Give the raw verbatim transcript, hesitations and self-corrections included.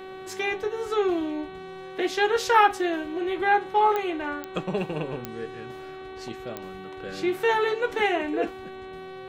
Skate to the zoo. They should have shot him when he grabbed Paulina. Oh, man. She fell in the pen. She fell in the pen.